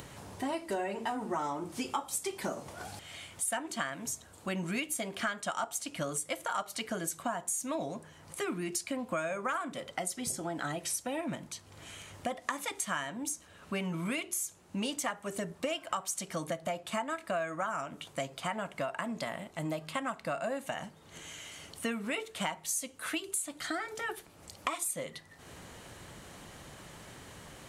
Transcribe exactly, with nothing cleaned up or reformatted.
They're going around the obstacle. Sometimes, when roots encounter obstacles, if the obstacle is quite small, the roots can grow around it, as we saw in our experiment. But other times, when roots meet up with a big obstacle that they cannot go around, they cannot go under, and they cannot go over, the root cap secretes a kind of acid.